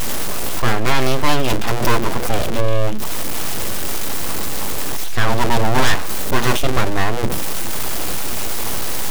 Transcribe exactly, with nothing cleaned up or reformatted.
ก่อนหน้านี้ก็เห็นทำตัวปกติเลยเราก็ไม่รู้ล่ะว่าเขาคิดแบบนั้น